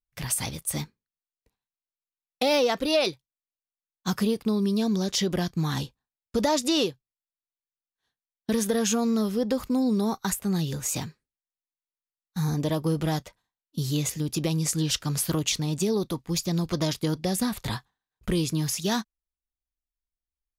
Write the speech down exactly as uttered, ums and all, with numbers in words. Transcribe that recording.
красавицы. «Эй, Апрель!» — окрикнул меня младший брат Май. «Подожди!» Раздраженно выдохнул, но остановился. А, «Дорогой брат, если у тебя не слишком срочное дело, то пусть оно подождет до завтра», — произнес я,